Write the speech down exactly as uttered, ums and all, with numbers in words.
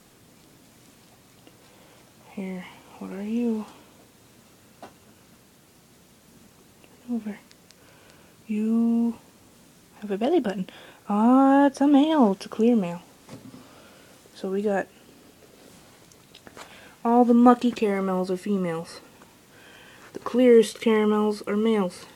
Here, what are you? Turn over. You have a belly button. Ah, uh, it's a male. It's a clear male. So we got all the mucky caramels are females. The clearest caramels are males.